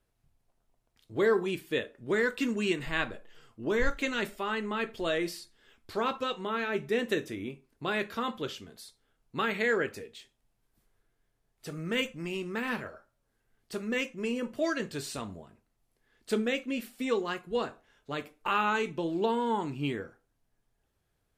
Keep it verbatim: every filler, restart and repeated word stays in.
where we fit. Where can we inhabit? Where can I find my place, prop up my identity, my accomplishments, my heritage, to make me matter, to make me important to someone, to make me feel like what? Like I belong here.